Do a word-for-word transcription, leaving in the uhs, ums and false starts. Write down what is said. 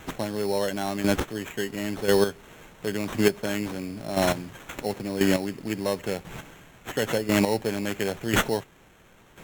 playing really well right now. I mean, that's three straight games there where they're doing some good things, and um, ultimately, you know, we'd, we'd love to stretch that game open and make it a three-score